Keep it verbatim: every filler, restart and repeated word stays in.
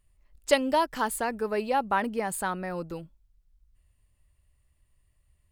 ਚੰਗਾ ਖਾਸਾ ਗਵੱਈਆ ਬਣ ਗਿਆ ਸਾਂ ਮੈਂ ਉਦੋਂ.